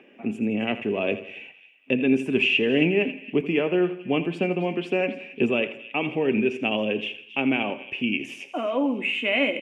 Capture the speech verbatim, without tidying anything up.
happens in the afterlife. And then instead of sharing it with the other one percent of the one percent, is like, I'm hoarding this knowledge. I'm out. Peace. Oh, shit.